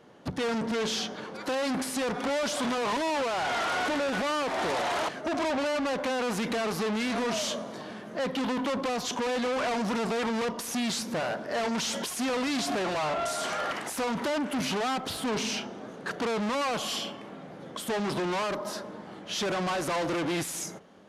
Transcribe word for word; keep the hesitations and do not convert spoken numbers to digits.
Competentes têm que ser postos na rua pelo voto. O problema, caras e caros amigos, é que o doutor Passos Coelho é um verdadeiro lapsista, é um especialista em lapsos. São tantos lapsos que para nós, que somos do Norte, cheira mais a aldrabice.